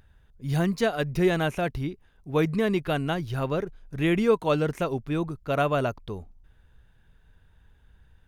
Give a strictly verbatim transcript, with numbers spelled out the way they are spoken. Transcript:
ह्यांच्या अध्ययनासाठी वैज्ञानिकांना ह्यावर रेडिओ कॉलरचा उपयोग करावा लागतो.